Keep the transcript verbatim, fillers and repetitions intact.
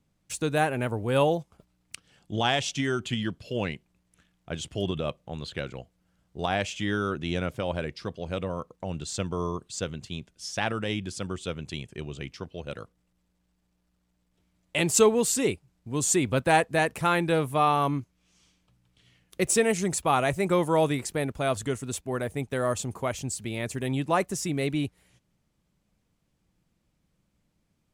understood that. I never will. Last year, to your point, I just pulled it up on the schedule. Last year, the N F L had a triple header on December seventeenth. Saturday, December seventeenth. It was a triple header. And so we'll see. We'll see. But that that kind of um, – it's an interesting spot. I think overall the expanded playoffs is good for the sport. I think there are some questions to be answered. And you'd like to see maybe